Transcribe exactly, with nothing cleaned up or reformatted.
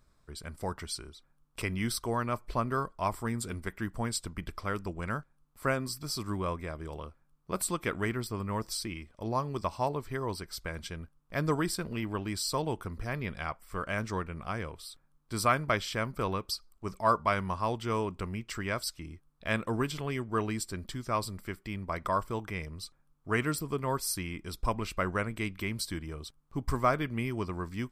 and fortresses. Can you score enough plunder, offerings, and victory points to be declared the winner? Friends, this is Ruel Gaviola. Let's look at Raiders of the North Sea, along with the Hall of Heroes expansion, and the recently released Solo Companion app for Android and iOS. Designed by Shem Phillips, with art by Mihaljo Dmitrievsky, and originally released in two thousand fifteen by Garphill Games, Raiders of the North Sea is published by Renegade Game Studios, who provided me with a review